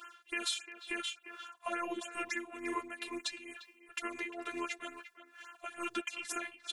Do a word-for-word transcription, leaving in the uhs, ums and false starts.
Yes, yes, yes. I always heard you when you were making tea, returned the old Englishman. I heard the tea things,